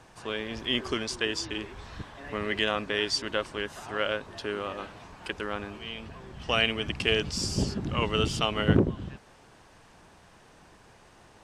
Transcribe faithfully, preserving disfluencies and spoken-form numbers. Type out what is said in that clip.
Including Stacy, when we get on base, we're definitely a threat to uh, get the run in. Playing with the kids over the summer,